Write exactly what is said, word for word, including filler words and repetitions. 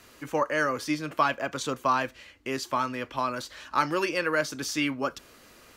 before Arrow Season five, Episode five is finally upon us. I'm really interested to see what